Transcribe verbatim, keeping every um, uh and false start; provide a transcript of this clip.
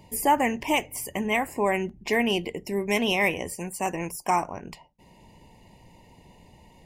Southern Picts and therefore journeyed through many areas in southern Scotland.